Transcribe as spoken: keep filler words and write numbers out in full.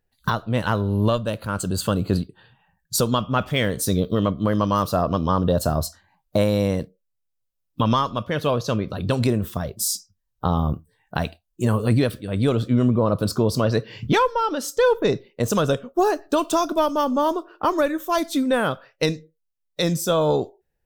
I, man, I love that concept. It's funny because so my, my parents, we're in my, we're in my mom's house, my mom and dad's house, and my mom, my parents would always tell me like, don't get in fights. Um, like, you know, like you have, like you, you remember growing up in school, somebody say, your mama's stupid. And somebody's like, what? Don't talk about my mama. I'm ready to fight you now. And, and so